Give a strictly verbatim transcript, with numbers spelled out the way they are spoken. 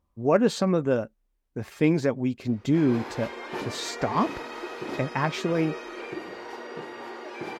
what are some of the, the things that we can do to, to stop and actually